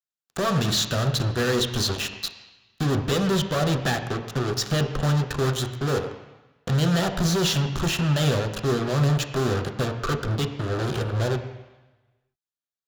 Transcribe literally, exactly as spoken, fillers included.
Perform these stunts in various positions. He would bend his body backward till its head pointed towards the floor, and in that position push a nail through a one-inch board held perpendicularly in the metal